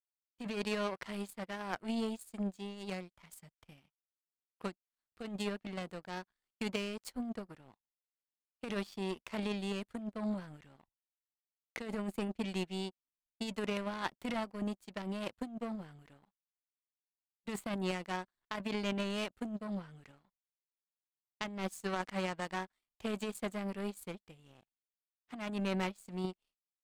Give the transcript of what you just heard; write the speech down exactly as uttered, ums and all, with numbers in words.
티베리오 가이사가 위에 있은 지 열다섯 해, 곧 본디오 빌라도가 유대의 총독으로, 헤롯이 갈릴리의 분봉왕으로, 그 동생 빌립이 이두레와 드라고니 지방의 분봉왕으로, 루사니아가 아빌레네의 분봉왕으로, 안나스와 가야바가 대제사장으로 있을 때에 하나님의 말씀이